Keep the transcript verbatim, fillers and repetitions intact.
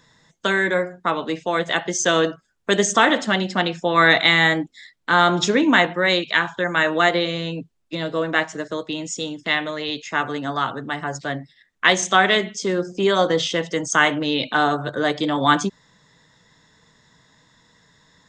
third or probably fourth episode for the start of twenty twenty-four. And um, during my break after my wedding, you know, going back to the Philippines, seeing family, traveling a lot with my husband, I started to feel this shift inside me of like, you know, wanting